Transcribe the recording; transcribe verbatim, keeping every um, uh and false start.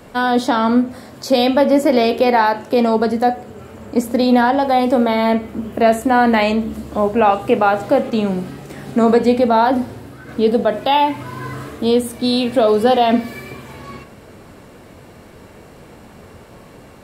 शाम छः बजे से लेके रात के नौ बजे तक इस्त्री ना लगाएं तो मैं प्रेस ना नाइन ओ क्लॉक के बाद करती हूँ, नौ बजे के बाद। ये दुपट्टा है, ये इसकी ट्राउज़र है।